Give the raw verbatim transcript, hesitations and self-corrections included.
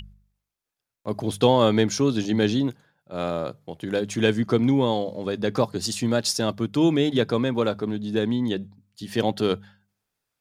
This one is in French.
Un constant, heu, même chose, j'imagine. Heu, bon, tu l'as tu l'as vu comme nous, hein, on on va être d'accord que six huit matchs, c'est un peu tôt, mais il y a quand même, voilà, comme le dit Damien, il y a différentes, heu